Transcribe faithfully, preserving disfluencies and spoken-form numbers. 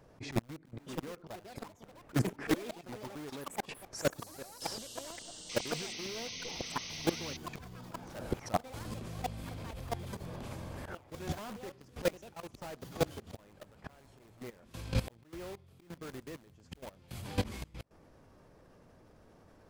You should reproduce your collection is the creation of a real image such as this. But is it real? We're going to set this up. When an object is placed outside the focal point of the concave mirror, a real inverted image is formed.